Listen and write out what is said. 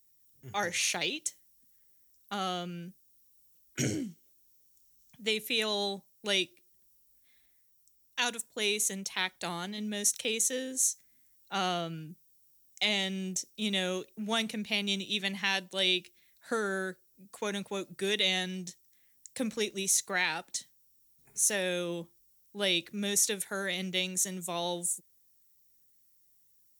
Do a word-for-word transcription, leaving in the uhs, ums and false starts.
are shite. Um, they feel like out of place and tacked on in most cases. Um, and, you know, one companion even had like her quote unquote good end completely scrapped. So like most of her endings involve